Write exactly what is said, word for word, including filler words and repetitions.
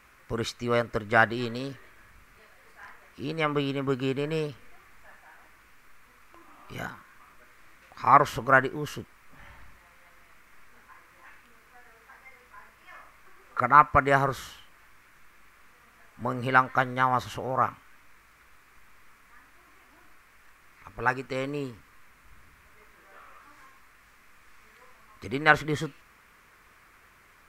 peristiwa yang terjadi ini, ini yang begini-begini nih, ya harus segera diusut. Kenapa dia harus menghilangkan nyawa seseorang? Apalagi T N I. Jadi ini harus diusut